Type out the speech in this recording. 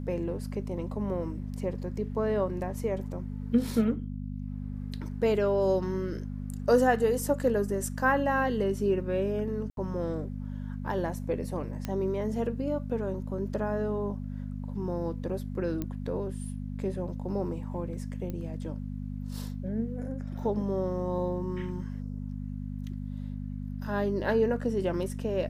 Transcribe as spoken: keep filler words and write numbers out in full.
pelos que tienen como cierto tipo de onda, ¿cierto? Uh-huh. Pero, o sea, yo he visto que los de escala les sirven como a las personas. A mí me han servido, pero he encontrado como otros productos que son como mejores, creería yo. Como... Hay, hay uno que se llama es que